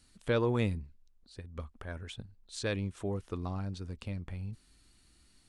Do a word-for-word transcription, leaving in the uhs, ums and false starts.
"Fellow in," said Buck Patterson, setting forth the lines of the campaign.